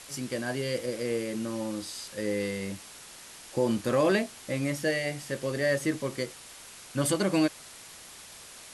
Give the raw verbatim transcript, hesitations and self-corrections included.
sin que nadie eh, eh, nos eh, controle en ese, se podría decir, porque nosotros con